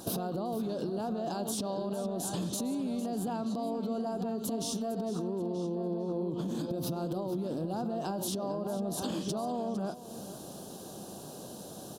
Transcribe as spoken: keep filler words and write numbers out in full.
فدای لب عطشان سینه زنباد و لب تشنه بگو، به فدای لب عطشان جان